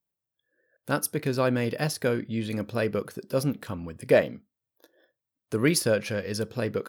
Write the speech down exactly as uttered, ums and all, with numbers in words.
That's because I made Esco using a playbook that doesn't come with the game. The Researcher is a playbook